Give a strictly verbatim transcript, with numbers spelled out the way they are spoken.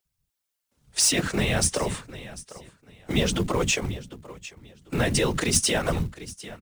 Всехный остров. Между прочим, надел крестьянам